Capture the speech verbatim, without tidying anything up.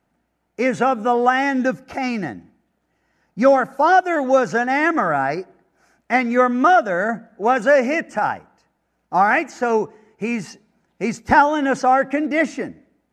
is of the land of Canaan. Your father was an Amorite, and your mother was a Hittite. All right, so he's, he's telling us our condition.